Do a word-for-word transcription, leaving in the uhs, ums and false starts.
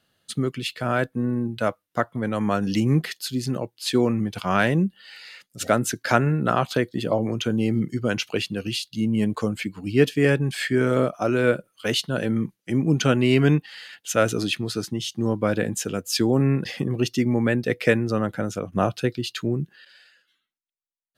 Möglichkeiten. Da packen wir nochmal einen Link zu diesen Optionen mit rein. Das Ganze kann nachträglich auch im Unternehmen über entsprechende Richtlinien konfiguriert werden für alle Rechner im, im Unternehmen. Das heißt also, ich muss das nicht nur bei der Installation im richtigen Moment erkennen, sondern kann es auch nachträglich tun.